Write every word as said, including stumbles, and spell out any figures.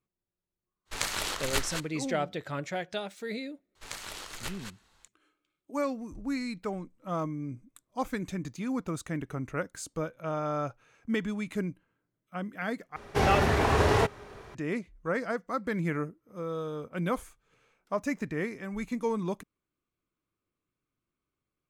So, like, somebody's Ooh. dropped a contract off for you? Mm. Well, we don't um, often tend to deal with those kind of contracts, but uh, maybe we can... I'm, I... I day, right? I've, I've been here uh, enough. I'll take the day, and we can go and look.